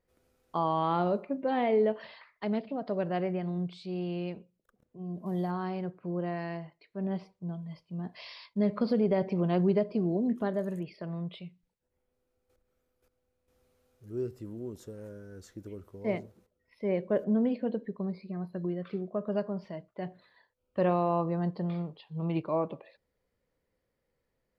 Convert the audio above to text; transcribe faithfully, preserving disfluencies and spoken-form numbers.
Oh, che bello! Hai mai provato a guardare gli annunci mm, online oppure tipo nel, non nel, Steam- nel coso di della T V, nella guida T V? Mi pare di aver visto annunci. Guida T V c'è scritto qualcosa. Sì, sì, que- non mi ricordo più come si chiama sta guida T V, qualcosa con sette, però ovviamente non, cioè, non mi ricordo perché.